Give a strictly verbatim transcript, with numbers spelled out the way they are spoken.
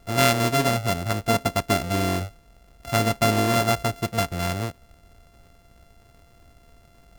ก็ยังเห็นทำตัวปกติดีใครจะไปรู้ว่าเขาคิดแบบนั้น